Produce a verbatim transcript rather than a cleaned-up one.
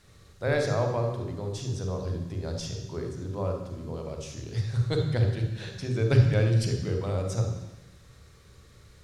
大家想要帮土地公庆生的话，可以订下钱柜，只是不知道土地公要不要去，感觉庆生大家去钱柜帮他唱。